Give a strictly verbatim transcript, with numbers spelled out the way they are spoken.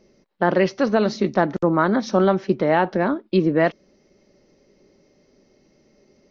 Les restes de la ciutat romana són l'amfiteatre i diverses